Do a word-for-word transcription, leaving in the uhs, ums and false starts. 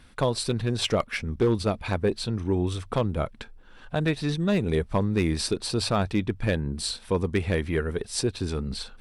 Constant instruction builds up habits and rules of conduct, and it is mainly upon these that society depends for the behavior of its citizens.